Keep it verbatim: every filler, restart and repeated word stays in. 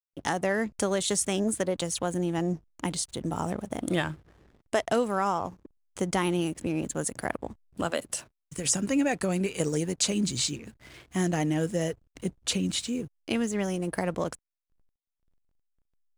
other delicious things that it just wasn't even, I just didn't bother with it. Yeah. But overall, the dining experience was incredible. Love it. There's something about going to Italy that changes you. And I know that it changed you. It was really an incredible experience.